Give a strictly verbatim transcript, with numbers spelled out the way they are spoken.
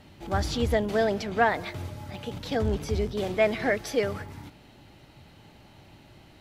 While she's unwilling to run, I could kill Mitsurugi and then her too.